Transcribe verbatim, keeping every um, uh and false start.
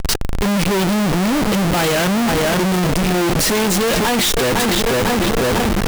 In Geringen in Bayern, in die Diözese Eichstätt.